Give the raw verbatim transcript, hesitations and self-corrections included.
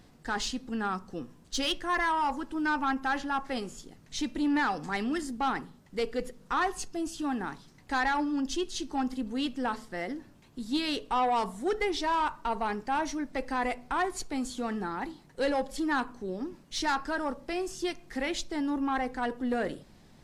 ca și până acum. Cei care au avut un avantaj la pensie și primeau mai mulți bani decât alți pensionari care au muncit și contribuit la fel, ei au avut deja avantajul pe care alți pensionari îl obțin acum și a căror pensie crește în urma recalculării.